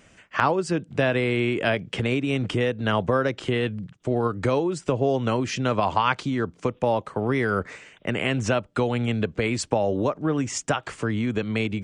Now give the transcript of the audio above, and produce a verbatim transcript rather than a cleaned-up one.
How is it that a, a Canadian kid, an Alberta kid, forgoes the whole notion of a hockey or football career and ends up going into baseball? What really stuck for you that made you